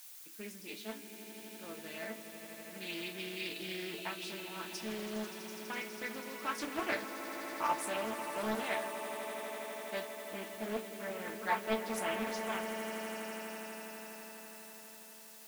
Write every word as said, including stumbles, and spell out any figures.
presentation. Go there. Maybe you actually want to find your Google Classroom header. Also, go there. It, it, for graphic designers,